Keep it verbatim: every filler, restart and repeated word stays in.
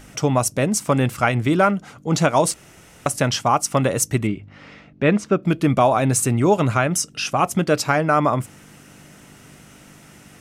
Thomas Benz von den Freien Wählern und Herausforderer Sebastian Schwarz von der S P D. Benz wirbt mit dem Bau eines Seniorenheims, Schwarz mit der Teilnahme am